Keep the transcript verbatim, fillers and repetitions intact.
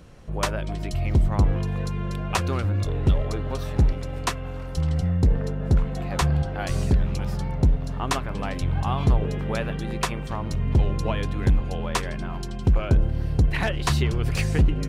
where that music came from. I don't even know. Wait, what's your name? Kevin. Alright, Kevin, listen. I'm not gonna lie to you. I don't know where that music came from or what you're doing in the hallway right now, but that shit was crazy.